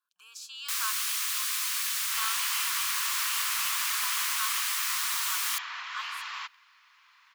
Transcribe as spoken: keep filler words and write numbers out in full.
ദേശീയ കായിക വിനോദവും തായ്ലൻഡിലെ ദേശീയ വേനൽക്കാല കായിക വിനോദവുമാണ് ഐസ് ഹോക്കി.